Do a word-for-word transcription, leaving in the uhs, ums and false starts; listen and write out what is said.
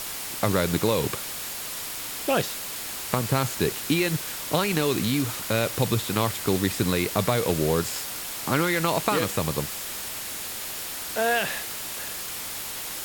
around the globe. Nice. Fantastic. Ian, I know that you uh, published an article recently about awards. I know you're not a fan yeah. of some of them. Uh,